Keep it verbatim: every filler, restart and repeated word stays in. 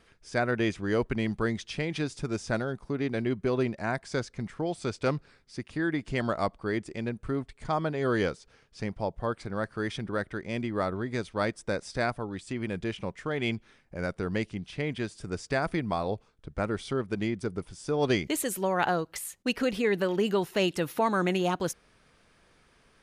Saturday's reopening brings changes to the center, including a new building access control system, security camera upgrades, and improved common areas. Saint Paul Parks and Recreation Director Andy Rodriguez writes that staff are receiving additional training and that they're making changes to the staffing model to better serve the needs of the facility. This is Laura Oakes. We could hear the legal fate of former Minneapolis